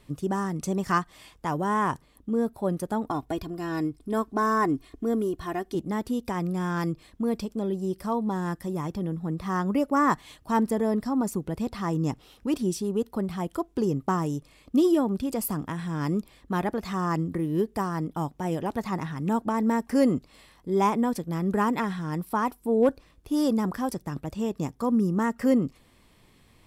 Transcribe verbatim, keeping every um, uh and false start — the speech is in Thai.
ที่บ้านใช่ไหมคะแต่ว่าเมื่อคนจะต้องออกไปทำงานนอกบ้านเมื่อมีภารกิจหน้าที่การงานเมื่อเทคโนโลยีเข้ามาขยายถนนหนทางเรียกว่าความเจริญเข้ามาสู่ประเทศไทยเนี่ยวิถีชีวิตคนไทยก็เปลี่ยนไปนิยมที่จะสั่งอาหารมารับประทานหรือการออกไปรับประทานอาหารนอกบ้านมากขึ้นและนอกจากนั้นร้านอาหารฟาสต์ฟู้ดที่นำเข้าจากต่างประเทศเนี่ยก็มีมากขึ้น